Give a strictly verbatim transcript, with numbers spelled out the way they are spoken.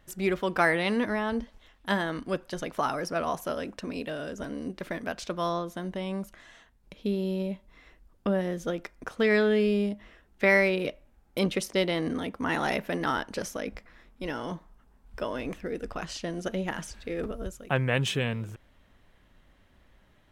this beautiful garden around um, with just like flowers, but also like tomatoes and different vegetables and things. He was like clearly very interested in like my life and not just like, you know, going through the questions that he has to do, but was like I mentioned